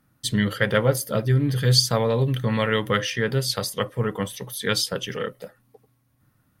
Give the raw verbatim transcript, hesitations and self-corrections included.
ამის მიუხედავად, სტადიონი დღეს სავალალო მდგომარეობაშია და სასწრაფო რეკონსტრუქციას საჭიროებდა.